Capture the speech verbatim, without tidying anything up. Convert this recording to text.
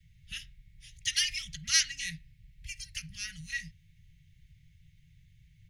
ฮะจะไล่พี่ออกจากบ้านหรือไงพี่เพิ่งกลับมาหนูเว้ย